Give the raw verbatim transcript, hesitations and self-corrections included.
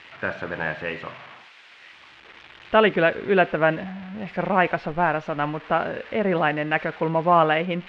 tässä Venäjä seisoo. Tämä oli kyllä yllättävän, ehkä raikas on väärä sana, mutta erilainen näkökulma vaaleihin.